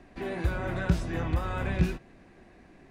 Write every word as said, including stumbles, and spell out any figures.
Qué ganas de amar el